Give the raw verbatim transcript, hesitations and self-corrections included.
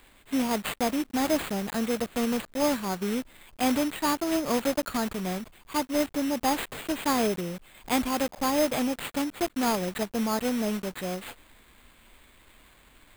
He had studied medicine under the famous Boerhaave, and in traveling over the continent had lived in the best society, and had acquired an extensive knowledge of the modern languages.